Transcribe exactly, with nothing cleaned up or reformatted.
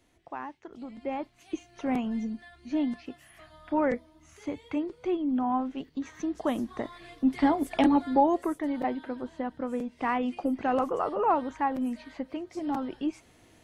quatro do Death Stranding. Gente, por setenta e nove reais e cinquenta centavos. Então, é uma boa oportunidade para você aproveitar e comprar logo, logo, logo, sabe, gente? setenta e nove reais e